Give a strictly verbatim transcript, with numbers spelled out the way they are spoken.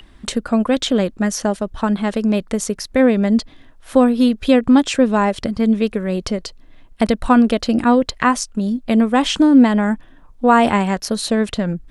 to congratulate myself upon having made this experiment, for he appeared much revived and invigorated, and upon getting out asked me, in a rational manner, why I had so served him.